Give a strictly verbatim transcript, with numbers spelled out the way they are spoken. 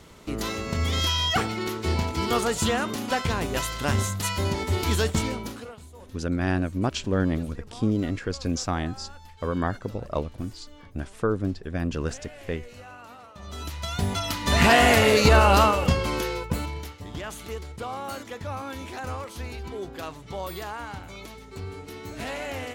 Но зачем такая страсть? И зачем красота? He was a man of much learning with a keen interest in science, a remarkable eloquence, and a fervent evangelistic faith. Hey, yo! Если только конь хороший у ковбоя. Hey!